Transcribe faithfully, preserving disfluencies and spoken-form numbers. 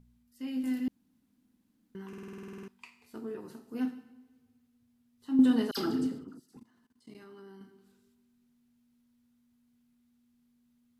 세일을 써보려고 샀고요. 참전에서 만든 제품 같습니다. 제형은